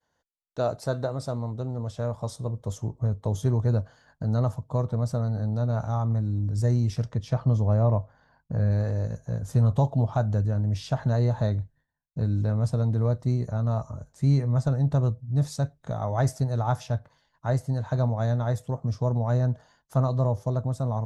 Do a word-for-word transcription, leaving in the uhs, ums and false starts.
ت- تصدق مثلا من ضمن مشاريع خاصة بالتصو- بالتوصيل وكده، ان انا فكرت مثلا ان انا اعمل زي شركة شحن صغيرة، آه، آه، في نطاق محدد، يعني مش شحن اي حاجة. ال- مثلا دلوقتي انا في مثلا انت بت- نفسك او عايز تنقل عفشك، عايز تنقل حاجة معينة، عايز تروح مشوار معين، فانا اقدر اوفر لك مثلا